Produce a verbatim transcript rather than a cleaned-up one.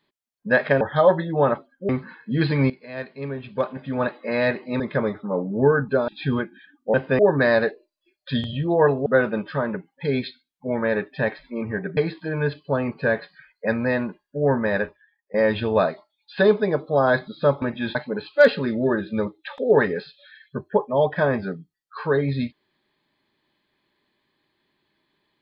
that kind of, however you want to form, using the add image button if you want to add image coming from a Word document to it, or format it to your better than trying to paste formatted text in here. To paste it in this plain text and then format it as you like. Same thing applies to some images, but especially Word is notorious for putting all kinds of crazy